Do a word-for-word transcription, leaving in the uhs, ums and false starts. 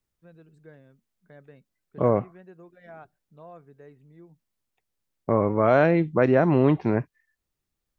os vendedores ganham, ganham bem? Eu já Ó, vi vendedor ganhar nove, dez mil. ó, vai variar muito, né?